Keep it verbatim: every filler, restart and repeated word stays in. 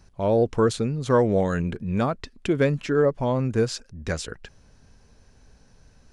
All persons are warned not to venture upon this desert.